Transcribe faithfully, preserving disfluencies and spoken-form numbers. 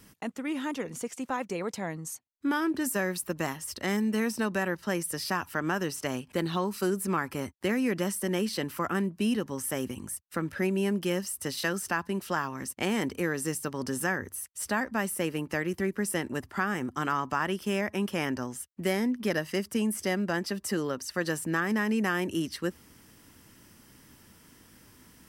and three sixty-five day returns. Mom deserves the best, and there's no better place to shop for Mother's Day than Whole Foods Market. They're your destination for unbeatable savings, from premium gifts to show-stopping flowers and irresistible desserts. Start by saving thirty-three percent with Prime on all body care and candles. Then get a fifteen stem bunch of tulips for just nine ninety-nine each with